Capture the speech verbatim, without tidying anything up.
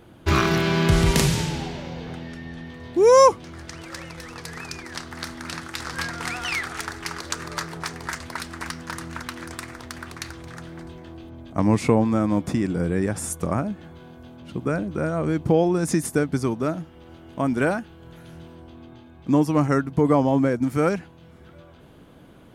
Woo! Jeg må se om det er noen tidligere gjester her. Så der, der har vi Paul i siste episode. Andre? Noen som har hørt på Gammel Maiden før?